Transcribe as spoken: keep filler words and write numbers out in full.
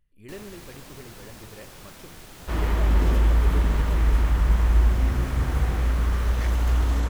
இளநிலை படிப்புகளை வழங்குகிற மற்றும்